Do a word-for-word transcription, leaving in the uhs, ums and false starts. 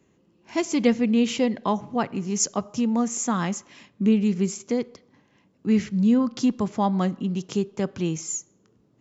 has the definition of what is this optimal size been revisited with new key performance indicator placed